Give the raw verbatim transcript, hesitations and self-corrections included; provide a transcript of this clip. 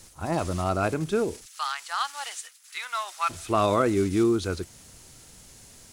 I have an odd item, too. Fine, John. What is it? Do you know what flour you use as a...